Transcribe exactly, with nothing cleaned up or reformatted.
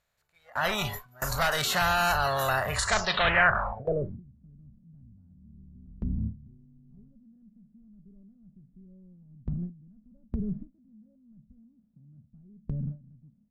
Ahir ens va deixar l'excap de colla de los...